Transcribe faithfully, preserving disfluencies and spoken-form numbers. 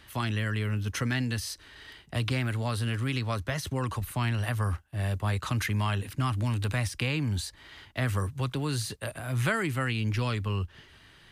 final earlier, and the tremendous uh, game it was, and it really was best World Cup final ever uh, by a country mile, if not one of the best games ever. But there was a very, very enjoyable